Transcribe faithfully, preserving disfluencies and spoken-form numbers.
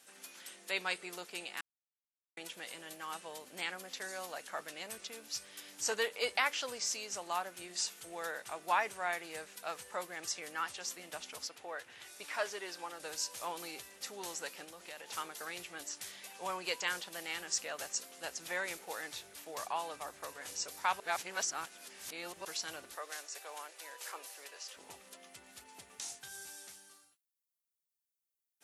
They might be looking at arrangement in a novel nanomaterial like carbon nanotubes. So that it actually sees a lot of use for a wide variety of, of programs here, not just the industrial support, because it is one of those only tools that can look at atomic arrangements. When we get down to the nanoscale, that's that's very important for all of our programs. So probably about eighty percent of the programs that go on here come through this tool.